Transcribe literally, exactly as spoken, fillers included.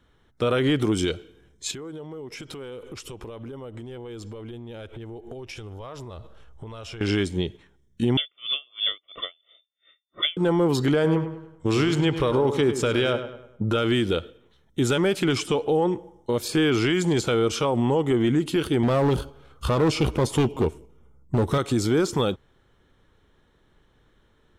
Дорогие друзья, сегодня мы, учитывая, что проблема гнева и избавления от него очень важна в нашей жизни, и сегодня мы взглянем в жизни пророка и царя Давида. И заметили, что он во всей жизни совершал много великих и малых хороших поступков. Но, как известно,